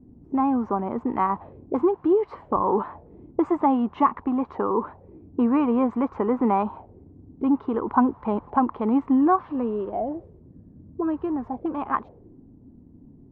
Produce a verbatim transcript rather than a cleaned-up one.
nails on it, isn't there? Isn't it beautiful? This is a Jack Be Little. He really is little, isn't he? Dinky little pumpkin. Pumpkin. He's lovely, he is. My goodness, I think they actually...